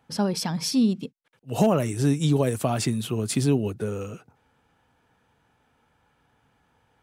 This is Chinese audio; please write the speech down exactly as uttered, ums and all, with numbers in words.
稍微详细一点。我后来也是意外的发现说，其实我的